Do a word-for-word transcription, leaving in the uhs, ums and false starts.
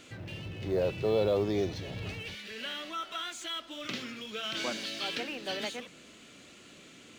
y a toda la audiencia. El agua pasa por un lugar. Bueno. Oh, qué lindo que la gente...